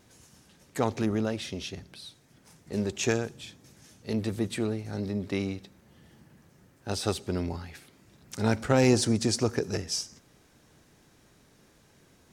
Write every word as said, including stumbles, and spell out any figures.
godly relationships in the church, individually and indeed as husband and wife. And I pray as we just look at this,